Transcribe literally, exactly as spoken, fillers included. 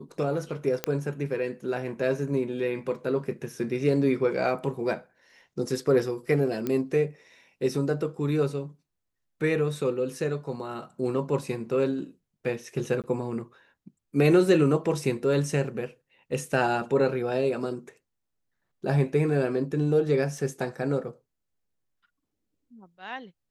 todas las partidas pueden ser diferentes. La gente a veces ni le importa lo que te estoy diciendo y juega por jugar. Entonces, por eso generalmente es un dato curioso, pero solo el cero coma uno por ciento del, pues que el cero coma uno, menos del uno por ciento del server está por arriba de diamante. La gente generalmente en LoL llega, se estanca en oro. Ah, vale.